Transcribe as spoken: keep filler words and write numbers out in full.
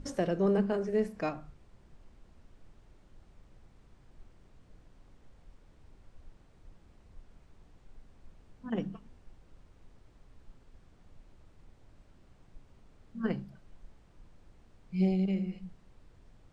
したらどんな感じですか？はい。はい。へえ。